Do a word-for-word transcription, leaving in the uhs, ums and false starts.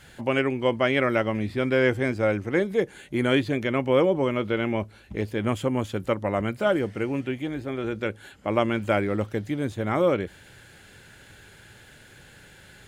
Poner un compañero en la Comisión de Defensa del Frente y nos dicen que no podemos porque no tenemos, este, no somos sector parlamentario. Pregunto, ¿y quiénes son los sectores parlamentarios? Los que tienen senadores.